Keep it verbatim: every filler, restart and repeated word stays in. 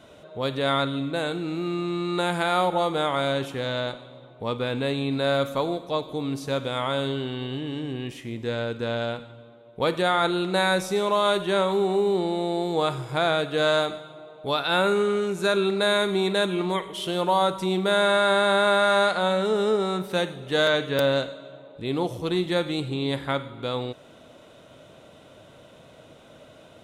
وجعلنا النهار معاشا وبنينا فوقكم سبعا شدادا وجعلنا سراجا وهاجا وأنزلنا من المعصرات ماء ثجاجا لنخرج به حبا